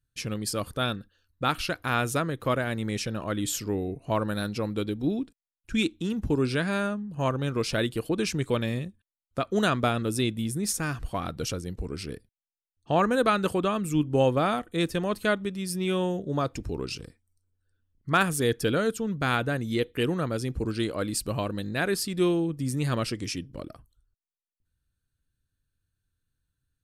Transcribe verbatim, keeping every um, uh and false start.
شنو می ساختن بخش اعظم کار انیمیشن آلیس رو هارمن انجام داده بود، توی این پروژه هم هارمن رو شریک خودش میکنه و اونم به اندازه دیزنی سهم خواهد داشت از این پروژه. هارمن بنده خدا هم زود باور اعتماد کرد به دیزنی و اومد تو پروژه. محض اطلاعتون بعدن یک قرون هم از این پروژه آلیس به هارمن نرسید و دیزنی همشو کشید بالا.